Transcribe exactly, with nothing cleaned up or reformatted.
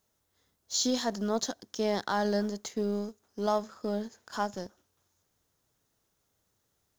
She had not again learned to love her cousin.